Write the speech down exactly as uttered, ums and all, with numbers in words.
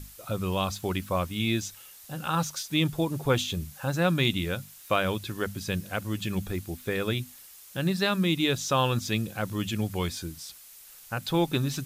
over the last forty-five years and asks the important question, has our media failed to represent Aboriginal people fairly, and is our media silencing Aboriginal voices? Our talk in this